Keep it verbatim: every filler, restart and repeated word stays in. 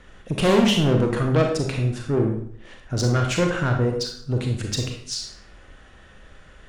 Occasionally the conductor came through, as a matter of habit, looking for tickets.